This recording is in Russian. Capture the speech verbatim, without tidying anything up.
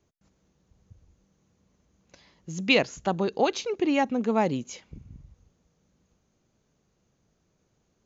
сбер с тобой очень приятно говорить